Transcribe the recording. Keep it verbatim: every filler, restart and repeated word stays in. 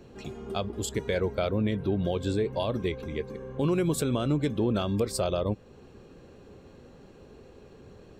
थी। अब उसके पैरोकारों ने दो मौजज़े और देख लिए थे। उन्होंने मुसलमानों के दो नामवर सालारों